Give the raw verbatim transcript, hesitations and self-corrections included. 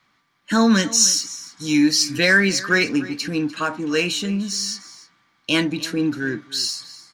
Helmets use varies greatly between populations and between groups.